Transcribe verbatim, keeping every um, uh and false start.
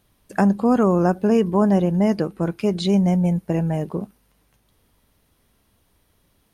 Ankoraŭ la plej bona rimedo, por ke ĝi ne min premegu.